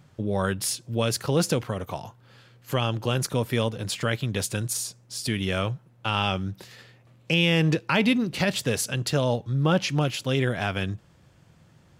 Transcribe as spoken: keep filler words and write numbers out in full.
awards was Callisto Protocol from Glenn Schofield and Striking Distance Studio. Um, and I didn't catch this until much, much later, Evan.